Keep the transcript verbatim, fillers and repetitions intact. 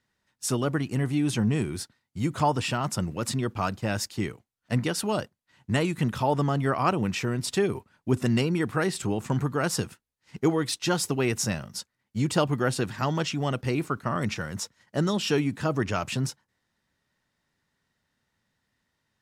Celebrity interviews or news, you call the shots on what's in your podcast queue. And guess what? Now you can call them on your auto insurance too with the Name Your Price tool from Progressive. It works just the way it sounds. You tell Progressive how much you want to pay for car insurance, and they'll show you coverage options.